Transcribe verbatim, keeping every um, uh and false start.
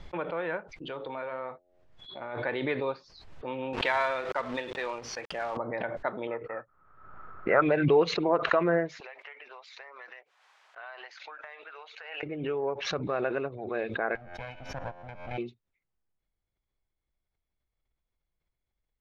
बताओ यार, जो तुम्हारा अ, करीबी दोस्त, तुम क्या कब मिलते हो उनसे, क्या वगैरह कब मिले थे? यार मेरे दोस्त बहुत कम है, सिलेक्टेड ही दोस्त हैं मेरे। हाँ, स्कूल टाइम के दोस्त हैं, लेकिन जो अब सब अलग अलग हो गए, कारण क्या है कि सब अपने अपनी